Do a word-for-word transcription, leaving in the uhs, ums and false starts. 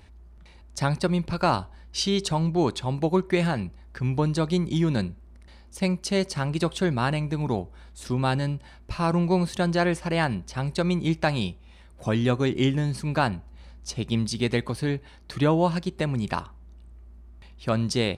장점인파가 시 정부 전복을 꾀한 근본적인 이유는 생체 장기적출 만행 등으로 수많은 파룬궁 수련자를 살해한 장점인 일당이 권력을 잃는 순간 책임지게 될 것을 두려워하기 때문이다. 현재